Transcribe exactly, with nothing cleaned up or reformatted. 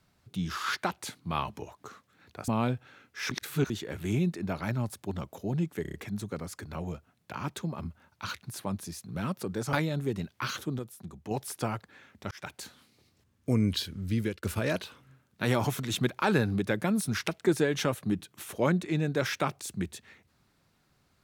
Die Stadt Marburg, das mal schriftlich erwähnt in der Reinhardsbrunner Chronik. Wir kennen sogar das genaue Datum am achtundzwanzigsten März und deshalb feiern wir den achthundertsten Geburtstag der Stadt. Und wie wird gefeiert? Naja, hoffentlich mit allen, mit der ganzen Stadtgesellschaft, mit FreundInnen der Stadt, mit